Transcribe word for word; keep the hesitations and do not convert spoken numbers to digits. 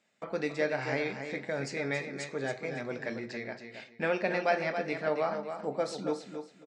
आपको दिख जाएगा हाई फ्रीक्वेंसी में, इसको जाके इनेबल कर लीजिएगा। इनेबल करने के बाद यहाँ पे दिख रहा होगा फोकस लुक,